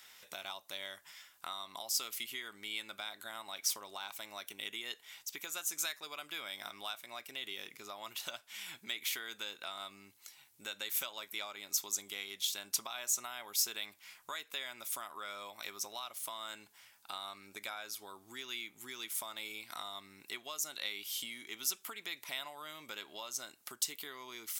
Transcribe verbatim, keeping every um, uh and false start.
Get that out there. Um, also, if you hear me in the background, like, sort of laughing like an idiot, it's because that's exactly what I'm doing. I'm laughing like an idiot because I wanted to make sure that, um, that they felt like the audience was engaged. And Tobias and I were sitting right there in the front row. It was a lot of fun. Um, the guys were really, really funny. Um, it wasn't a huge, it was a pretty big panel room, but it wasn't particularly